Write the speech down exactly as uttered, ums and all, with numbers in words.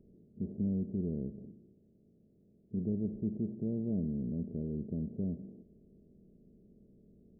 шестнадцать раз. И даже в существовании начала и конца